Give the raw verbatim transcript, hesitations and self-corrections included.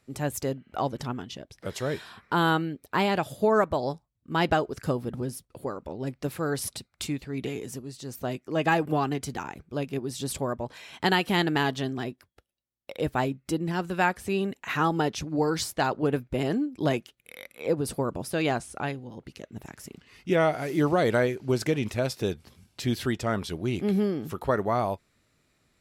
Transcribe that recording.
tested all the time on ships. That's right. Um, I had a horrible, my bout with COVID was horrible. Like the first two, three days, it was just like, like I wanted to die. Like it was just horrible. And I can't imagine like if I didn't have the vaccine, how much worse that would have been. Like it was horrible. So yes, I will be getting the vaccine. Yeah, you're right. I was getting tested two, three times a week mm-hmm. for quite a while.